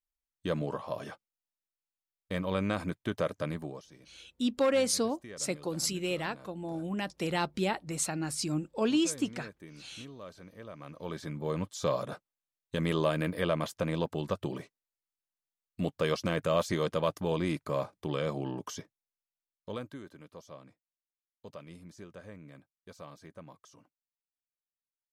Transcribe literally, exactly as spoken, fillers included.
ja murhaaja. En ole nähnyt tytärtäni vuosiin. Y por eso se considera como una terapia de sanación holística. Mietin, millaisen elämän olisin voinut saada ja millainen elämästäni lopulta tuli. Mutta jos näitä asioita vatvoo liikaa, tulee hulluksi. Olen tyytynyt osaani. Otan ihmisiltä hengen ja saan siitä maksun.